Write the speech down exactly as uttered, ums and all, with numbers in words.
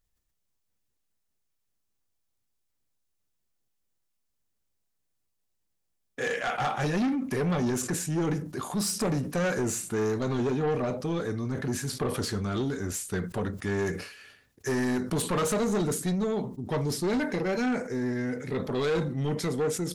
Eh, ahí hay un tema y es que sí, ahorita, justo ahorita, este, bueno, ya llevo rato en una crisis profesional, este, porque, eh, pues por azares del destino, cuando estudié la carrera, eh, reprobé muchas veces